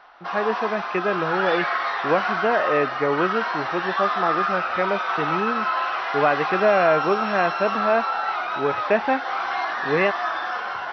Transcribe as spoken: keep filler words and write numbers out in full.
حاجة شبه كده اللي هو ايه، واحدة اتجوزت وفضلت خلاص مع جوزها خمس سنين وبعد كده جوزها سابها واختفى وهي